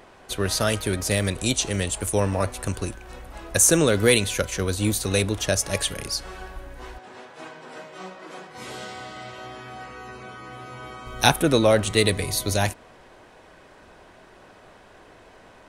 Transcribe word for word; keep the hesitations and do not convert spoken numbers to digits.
were assigned to examine each image before marked complete. A similar grading structure was used to label chest X-rays. After the large database was activated,